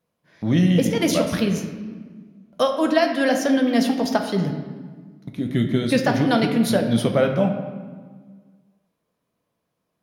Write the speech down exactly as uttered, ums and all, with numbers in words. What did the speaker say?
Est-ce qu'il y a Oui, des bah c surprises? Au au-delà de la seule nomination pour Starfield? Que que que Que ce que je Starfield n'en est qu'une seule. ne soit pas là-dedans?